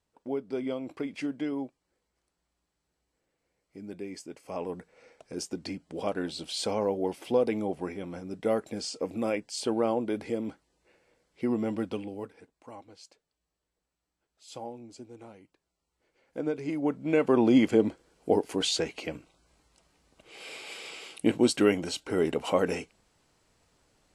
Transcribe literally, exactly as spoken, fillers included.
would the young preacher do? In the days that followed, as the deep waters of sorrow were flooding over him and the darkness of night surrounded him, he remembered the Lord had promised songs in the night, and that he would never leave him or forsake him. It was during this period of heartache